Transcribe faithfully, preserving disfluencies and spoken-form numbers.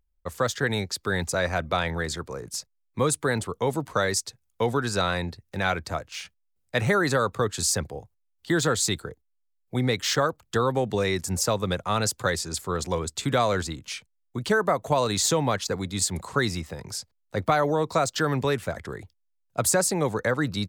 a frustrating experience I had buying razor blades. Most brands were overpriced, overdesigned, and out of touch. At Harry's, our approach is simple. Here's our secret. We make sharp, durable blades and sell them at honest prices for as low as two dollars each. We care about quality so much that we do some crazy things, like buy a world-class German blade factory. Obsessing over every detail